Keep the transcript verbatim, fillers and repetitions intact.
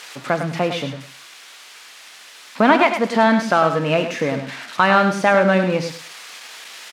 the presentation. When I get to the turnstiles in the atrium, I unceremonious